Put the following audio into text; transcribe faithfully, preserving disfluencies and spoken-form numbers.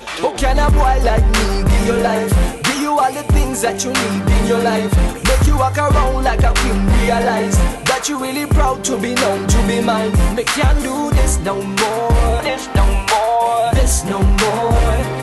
How can a boy like me give you life? Give you all the things that you need in your life. Make you walk around like a queen. Realize that you really proud to be known, to be mine. Me can't do this no more. This no more. This no more.